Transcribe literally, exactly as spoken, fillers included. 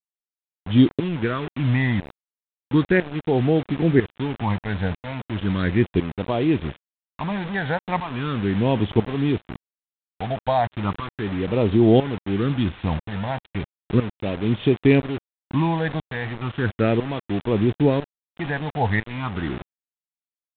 de um grau e meio. Guterres informou que conversou com representantes de mais de trinta países, a maioria já trabalhando em novos compromissos. Como parte da parceria Brasil-ONU por ambição climática, lançada em setembro, Lula e Guterres acertaram uma cúpula virtual que deve ocorrer em abril.